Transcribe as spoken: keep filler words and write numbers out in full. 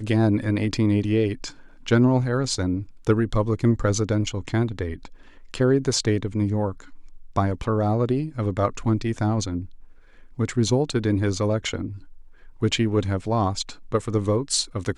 Again, in eighteen eighty-eight, General Harrison, the Republican presidential candidate, carried the state of New York by a plurality of about twenty thousand, which resulted in his election, which he would have lost but for the votes of the